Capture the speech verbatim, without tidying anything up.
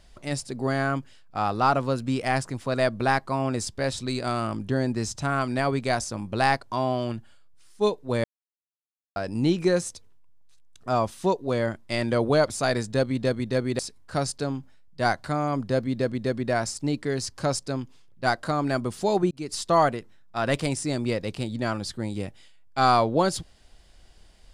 Instagram. Uh, a lot of us be asking for that black owned, especially um, during this time. Now we got some black owned footwear. Uh, Negust uh, footwear, and their website is w w w dot custom dot com, w w w dot sneakers custom dot com. Now, before we get started, uh, they can't see them yet. They can't. You're not on the screen yet. Uh, once